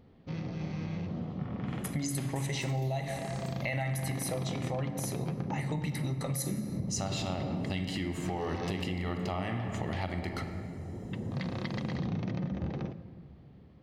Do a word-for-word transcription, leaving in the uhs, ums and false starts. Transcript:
Miss the professional life, and I'm still searching for it, so I hope it will come soon. Sasha, thank you for taking your time, for having the